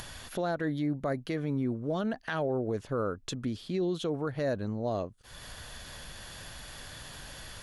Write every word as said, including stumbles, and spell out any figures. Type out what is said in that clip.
flatter you by giving you one hour with her to be heels over head in love.